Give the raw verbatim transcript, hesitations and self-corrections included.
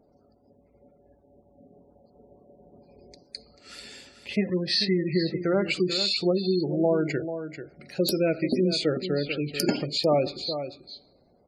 Can't really see it here, but they're actually slightly larger. Because of that, the inserts are actually two different sizes.